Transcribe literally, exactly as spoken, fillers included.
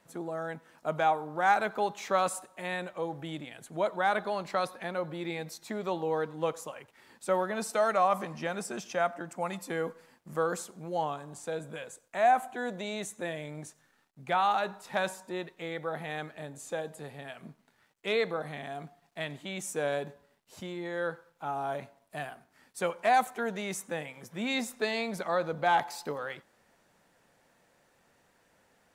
to learn about radical trust and obedience, what radical and trust and obedience to the Lord looks like. So we're going to start off in Genesis chapter twenty-two, verse one, says this: "After these things, God tested Abraham and said to him, 'Abraham,' and he said, 'Here I am.'" So after these things, these things are the backstory.